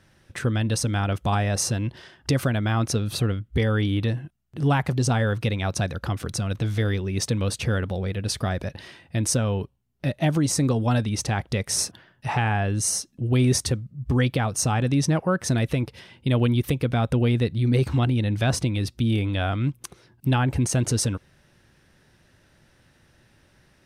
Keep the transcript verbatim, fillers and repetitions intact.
tremendous amount of bias and different amounts of sort of buried lack of desire of getting outside their comfort zone, at the very least, and most charitable way to describe it. And so every single one of these tactics has ways to break outside of these networks. And I think, you know, when you think about the way that you make money in investing as being um, non-consensus and